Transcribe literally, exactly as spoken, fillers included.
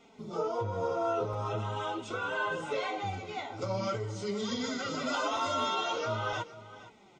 Lord, Lord, I'm trusting. Lord, it's in you.